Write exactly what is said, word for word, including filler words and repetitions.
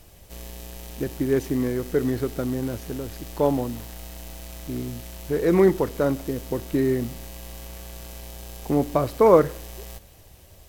le pide si me dio permiso también hacerlo así, cómo no. Y es muy importante porque como pastor